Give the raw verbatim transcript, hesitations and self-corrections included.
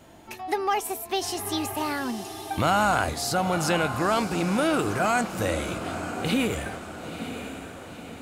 The more suspicious you sound. My, someone's in a grumpy mood, aren't they? Here,